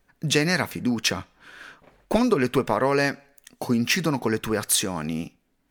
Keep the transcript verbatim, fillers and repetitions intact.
genera fiducia. Quando le tue parole coincidono con le tue azioni,